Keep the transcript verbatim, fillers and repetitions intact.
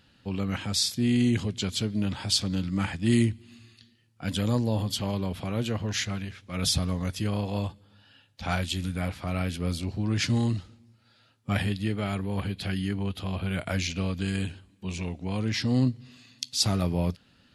عالم هستی حجت ابن الحسن المهدی عجل الله تعالی فرجه الشریف برای سلامتی آقا، تعجیل در فرج و ظهورشون و هدیه به ارواح طیب و طاهر اجداد بزرگوارشون صلوات